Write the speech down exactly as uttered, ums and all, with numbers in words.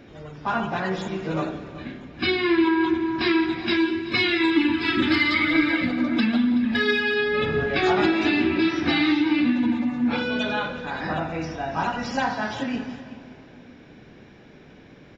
Parang balance dito, no? Parang kay slash. Parang kay slash, actually.